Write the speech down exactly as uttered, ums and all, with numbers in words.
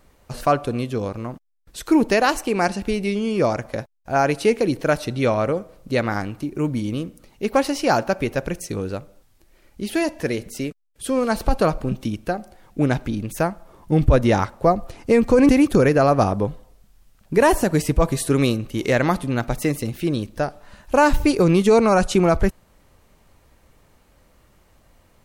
asfalto ogni giorno, scruta e raschia i marciapiedi di New York alla ricerca di tracce di oro, diamanti, rubini e qualsiasi altra pietra preziosa. I suoi attrezzi sono una spatola appuntita, una pinza, un po' di acqua e un contenitore da lavabo. Grazie a questi pochi strumenti e armato di una pazienza infinita, Raffi ogni giorno raccimola preziosi